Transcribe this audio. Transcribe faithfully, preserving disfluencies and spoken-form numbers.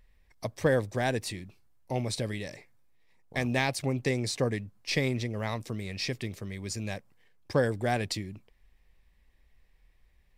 a prayer of gratitude almost every day. Wow. And that's when things started changing around for me and shifting for me, was in that prayer of gratitude.